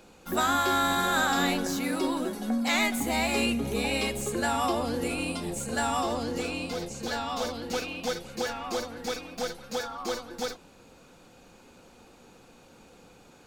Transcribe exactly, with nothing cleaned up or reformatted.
Find you and take it slowly, slowly, slowly.